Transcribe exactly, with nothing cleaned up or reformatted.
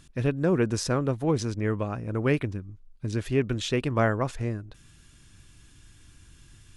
It had noted the sound of voices nearby and awakened him, as if he had been shaken by a rough hand.